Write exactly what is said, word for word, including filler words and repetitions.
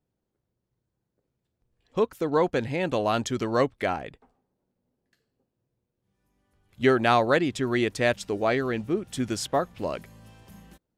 Hook the rope and handle onto the rope guide. You're now ready to reattach the wire and boot to the spark plug.